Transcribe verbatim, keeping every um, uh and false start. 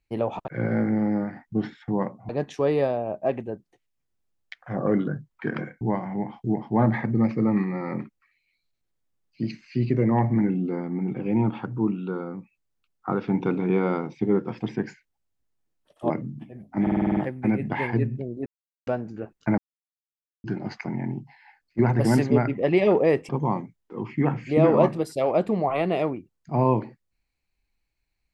يعني لو آه بص هو حاجات شوية أجدد. هقول لك. آه، هو هو هو, هو انا بحب مثلا، آه، في في كده نوع من ال- من الاغاني انا بحبه، ال- عارف انت اللي هي سيجرت افتر سكس. اه، بحب انا بحب انا جدا بحب جدا جدا الباند ده. انا جدا اصلا يعني. في واحده كمان بس اسمها، بيبقى ليه أوقات، طبعا، او في واحد في ليه أوقات، نوع. بس أوقاته معينة قوي. اه